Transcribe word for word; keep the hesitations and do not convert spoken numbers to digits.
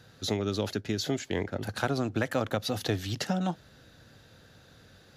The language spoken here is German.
beziehungsweise so auf der P S fünf spielen kann. Da gerade so ein Blackout, gab es auf der Vita noch?